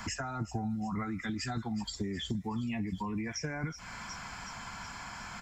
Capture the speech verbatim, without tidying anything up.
como radicalizada como se suponía que podría ser.